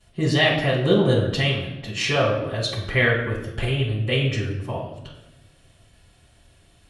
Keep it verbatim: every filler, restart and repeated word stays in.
His act had little entertainment to show as compared with the pain and danger involved.